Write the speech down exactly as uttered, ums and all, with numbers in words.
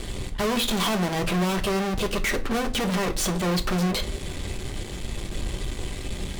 I wish to heaven I could walk in and take a trip right through the hearts of those present.